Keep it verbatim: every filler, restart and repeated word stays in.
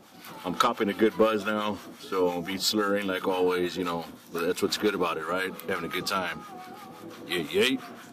I'm copping a good buzz now, so I'll be slurring like always, you know, but that's what's good about it, right? Having a good time. Yeah, yeah.